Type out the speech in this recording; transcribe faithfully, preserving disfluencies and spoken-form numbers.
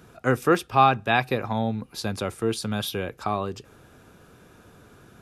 Our first pod back at home since our first semester at college.